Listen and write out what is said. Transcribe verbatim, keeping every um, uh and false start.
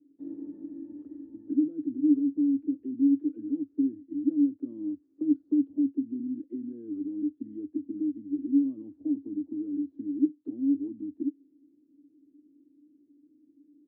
Le bac deux mille vingt-cinq est donc lancé hier matin. cinq cent trente-deux mille élèves dans les filières technologiques et générales en France ont découvert les sujets tant redoutés.